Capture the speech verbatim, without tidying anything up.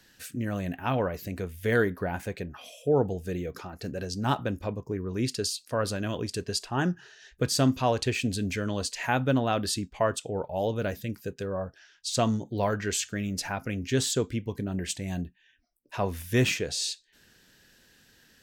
nearly an hour, I think, of very graphic and horrible video content that has not been publicly released, as far as I know, at least at this time. But some politicians and journalists have been allowed to see parts or all of it. I think that there are some larger screenings happening just so people can understand how vicious